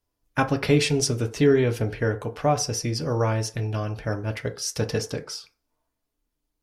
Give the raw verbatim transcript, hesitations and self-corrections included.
Applications of the theory of empirical processes arise in nonparametric statistics.